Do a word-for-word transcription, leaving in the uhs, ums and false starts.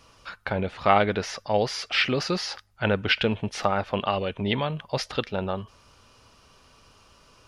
keine Frage des Ausschlusses einer bestimmten Zahl von Arbeitnehmern aus Drittländern.